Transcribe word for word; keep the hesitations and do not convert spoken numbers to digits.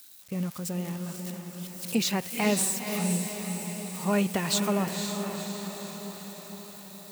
Fianak az ajánlat. És hát ez, ami hajtás alatt